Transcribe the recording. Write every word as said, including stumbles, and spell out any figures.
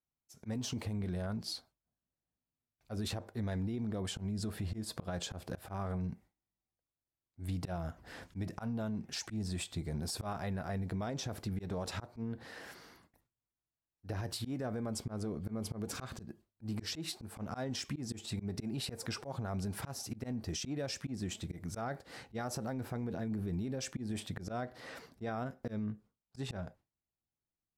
Menschen kennengelernt. Also ich habe in meinem Leben, glaube ich, schon nie so viel Hilfsbereitschaft erfahren wie da. Mit anderen Spielsüchtigen. Es war eine, eine Gemeinschaft, die wir dort hatten. Da hat jeder, wenn man es mal so, wenn man es mal betrachtet, die Geschichten von allen Spielsüchtigen, mit denen ich jetzt gesprochen habe, sind fast identisch. Jeder Spielsüchtige sagt, ja, es hat angefangen mit einem Gewinn. Jeder Spielsüchtige sagt, ja, ähm, sicher,